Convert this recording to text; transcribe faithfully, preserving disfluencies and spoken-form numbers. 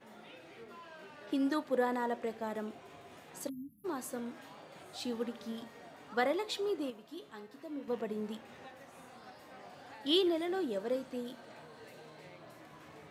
హిందూ పురాణాల ప్రకారం శ్రావణ మాసం శివుడికి వరలక్ష్మీదేవికి అంకితం ఇవ్వబడింది. ఈ నెలలో ఎవరైతే